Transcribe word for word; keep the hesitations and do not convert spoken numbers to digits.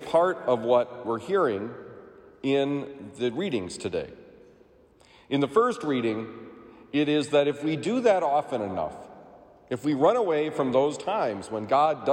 part of what we're hearing in the readings today. In the first reading, it is that if we do that often enough, if we run away from those times when God does